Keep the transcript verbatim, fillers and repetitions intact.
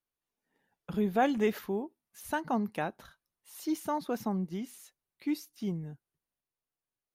Rue Val des Faux, cinquante-quatre, six cent soixante-dix Custines